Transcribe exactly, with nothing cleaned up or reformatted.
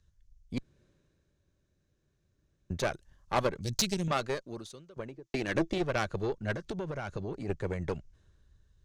என்றால் அவர் வெற்றிகரமாக ஒரு சொந்த வணிகத்தை நடத்தியவராகவோ நடத்துபவராகவோ இருக்க வேண்டும்.